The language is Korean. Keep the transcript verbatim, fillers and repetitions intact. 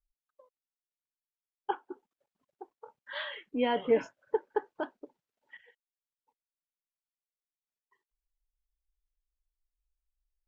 이야, 대,